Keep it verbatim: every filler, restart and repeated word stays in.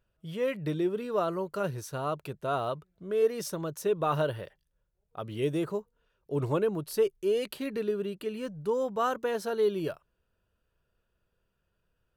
ये डिलीवरी वालों का हिसाब किताब मेरी समझ से बाहर है। अब ये देखो, उन्होंने मुझसे एक ही डिलीवरी के लिए दो बार पैसा ले लिया।